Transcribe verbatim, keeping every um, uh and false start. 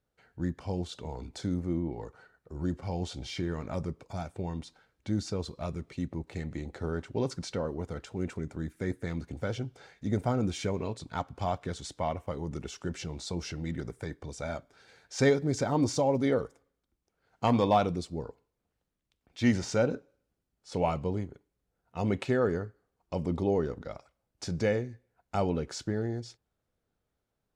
repost on Tuvu or repost and share on other platforms. Do so so other people can be encouraged. Well, let's get started with our twenty twenty-three Faith Family Confession. You can find it in the show notes on Apple Podcasts or Spotify or the description on social media or the Faith Plus app. Say it with me. Say, I'm the salt of the earth. I'm the light of this world. Jesus said it, so I believe it. I'm a carrier of the glory of God. Today, I will experience